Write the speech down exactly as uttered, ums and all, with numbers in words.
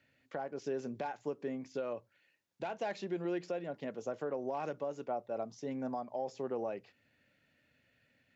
practices and bat flipping. So that's actually been really exciting on campus. I've heard a lot of buzz about that. I'm seeing them on all sort of like